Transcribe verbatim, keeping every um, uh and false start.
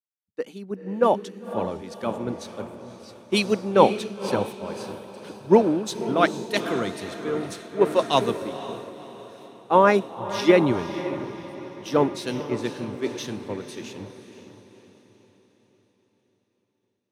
that he would not follow his government's advice. He would not self-isolate. Rules, like decorators' bills, were for other people. I genuinely believe Johnson is a conviction politician